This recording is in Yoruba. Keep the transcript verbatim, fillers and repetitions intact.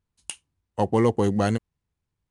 ọ̀pọ̀lọpọ̀ ìgbà ni